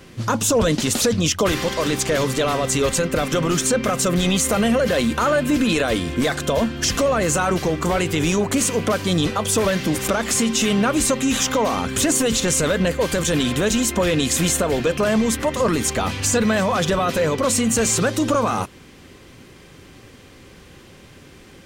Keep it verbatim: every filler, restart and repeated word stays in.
Absolventi střední školy Podorlického vzdělávacího centra v Dobrušce pracovní místa nehledají, ale vybírají. Jak to? Škola je zárukou kvality výuky s uplatněním absolventů v praxi či na vysokých školách. Přesvědčte se ve dnech otevřených dveří spojených s výstavou Betlému z Podorlicka. sedmého až devátého prosince jsme tu pro vás.